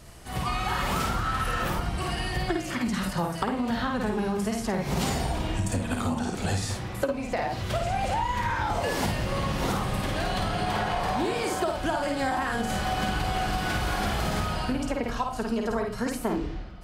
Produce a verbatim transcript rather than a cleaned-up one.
I'm just starting to have thoughts. I don't want to have about my own sister. I'm thinking of going to the place. Somebody's dead. Use the blood in your hands. We need to get the cops looking at the right person.